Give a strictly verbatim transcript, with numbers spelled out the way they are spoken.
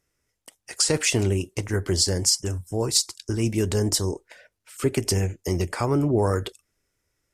Exceptionally, it represents the voiced labiodental fricative in the common word